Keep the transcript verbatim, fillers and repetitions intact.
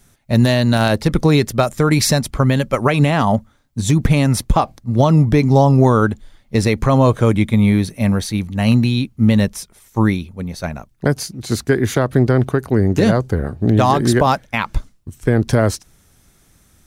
And then uh, typically it's about thirty cents per minute. But right now, Zupan's Pup, one big long word, is a promo code you can use and receive ninety minutes free when you sign up. That's just get your shopping done quickly and get yeah. out there. You, Dog you Spot app. Fantastic.